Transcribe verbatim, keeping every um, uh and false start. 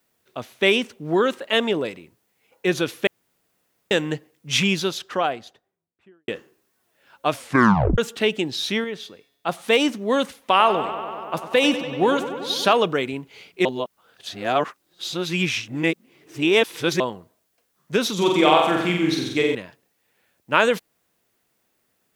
A faith worth emulating is a faith in Jesus Christ, period. A faith worth taking seriously, a faith worth following, a faith worth celebrating is Allah. This is what the author of Hebrews is getting at. Neither